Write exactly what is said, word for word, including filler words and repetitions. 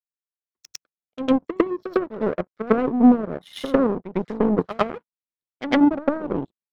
And things were a bright mirror showed between the heart and the body.